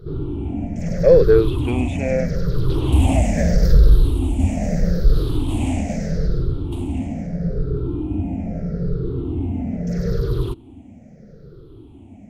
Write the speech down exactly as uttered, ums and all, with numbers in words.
Oh, there's dudes here. Yeah.